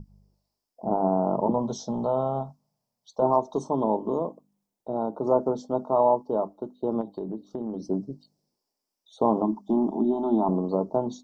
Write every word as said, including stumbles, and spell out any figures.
Ee, onun dışında işte hafta sonu oldu. Ee, kız arkadaşımla kahvaltı yaptık, yemek yedik, film izledik. Sonra bugün yeni uyandım zaten.